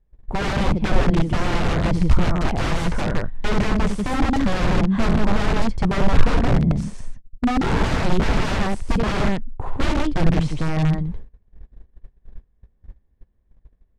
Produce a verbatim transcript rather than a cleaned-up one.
Gwen had no desire to harm or ask her, and at the same time had a right to wear hardness. Mary perhaps did not quite understand.